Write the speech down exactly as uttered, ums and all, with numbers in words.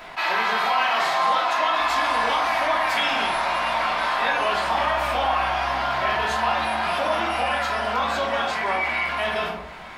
Here's your final, one twenty-two to one fourteen. It was hard fought, and despite forty points from Russell Westbrook and the